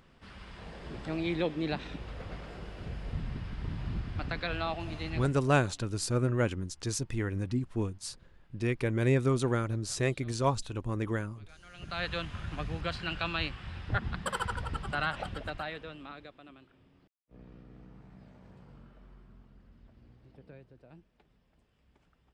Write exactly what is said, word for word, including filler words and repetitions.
Yung ilog nila. Matagal na akong hindi. When the last of the Southern regiments disappeared in the deep woods, Dick and many of those around him sank exhausted upon the ground. Magano lang tayo doon, maghugas ng kamay. Tara, punta tayo doon, maaga pa naman. Dito tayo dadaan.